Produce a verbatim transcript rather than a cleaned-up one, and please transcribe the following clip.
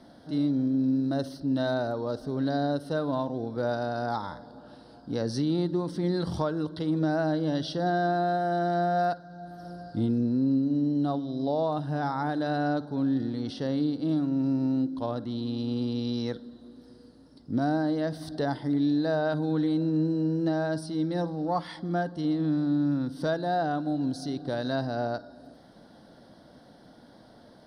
مثنى وثلاث ورباع يزيد في الخلق ما يشاء إن الله على كل شيء قدير ما يفتح الله للناس من رحمة فلا ممسك لها